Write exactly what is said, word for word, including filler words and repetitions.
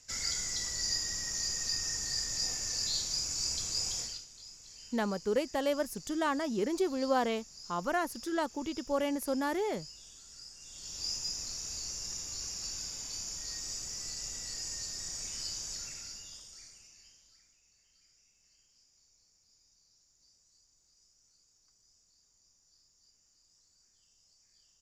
நம்ம துறை தலைவர் சுற்றுலான்னா எரிஞ்சு விழுவாரே, அவரா சுற்றுலா கூட்டிட்டு போறேன்னு சொன்னாரு?